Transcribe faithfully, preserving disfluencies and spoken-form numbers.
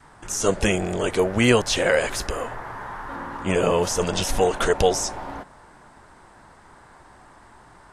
Something like a wheelchair expo. You know, something just full of cripples.